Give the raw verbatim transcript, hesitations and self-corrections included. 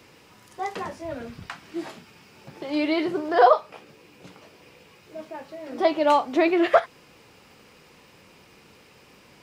That's not cinnamon. You need some milk? That's not cinnamon. Take it off. Drink it.